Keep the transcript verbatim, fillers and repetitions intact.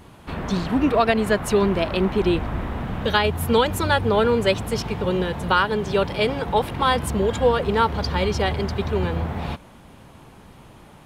Die Jugendorganisation der N P D. Bereits neunzehnhundertneunundsechzig gegründet, waren die J N oftmals Motor innerparteilicher Entwicklungen.